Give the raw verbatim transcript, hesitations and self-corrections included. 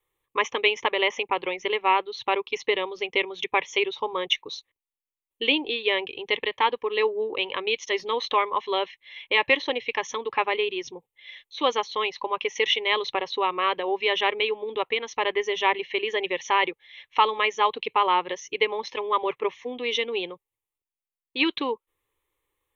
mas também estabelecem padrões elevados para o que esperamos em termos de parceiros românticos. Lin Yi-Yang, interpretado por Liu Wu em Amidst a Snowstorm of Love, é a personificação do cavalheirismo. Suas ações, como aquecer chinelos para sua amada ou viajar meio mundo apenas para desejar-lhe feliz aniversário, falam mais alto que palavras e demonstram um amor profundo e genuíno. YouTube